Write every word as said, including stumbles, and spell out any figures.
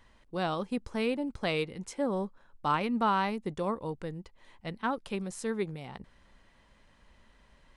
Well, he played and played until, by and by, the door opened, and out came a serving man.